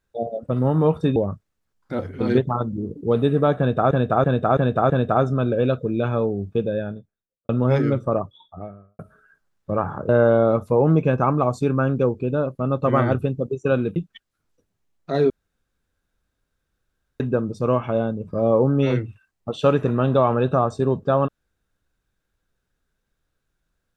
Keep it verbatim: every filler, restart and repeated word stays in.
فالمهم اختي جوع في البيت ايوه. عندي. والدتي بقى كانت عازمه كانت عازمه كانت عازمه كانت عازمه كانت عازمه العيله كلها وكده يعني. المهم ايوه. فرح فرح آه، فامي كانت عامله عصير مانجا وكده. فانا طبعا تمام. عارف انت البذره اللي فيه ايوه. جدا بصراحه يعني. فامي ايوه. قشرت المانجا وعملتها عصير وبتاع.